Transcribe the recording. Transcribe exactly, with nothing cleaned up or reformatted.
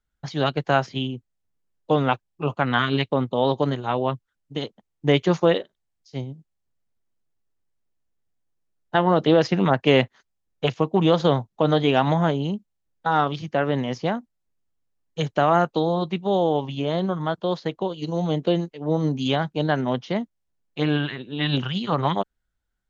La ciudad que está así, con la- los canales, con todo, con el agua. De, de hecho fue, sí. Ah, bueno, te iba a decir más que eh, fue curioso. Cuando llegamos ahí a visitar Venecia, estaba todo tipo bien, normal, todo seco, y en un momento, en, hubo un día que en la noche, el, el, el río, ¿no?